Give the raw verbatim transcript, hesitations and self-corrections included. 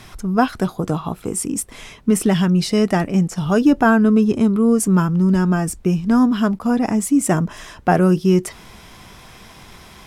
وقت خداحافظی است. مثل همیشه در انتهای برنامه امروز ممنونم از بهنام همکار عزیزم برای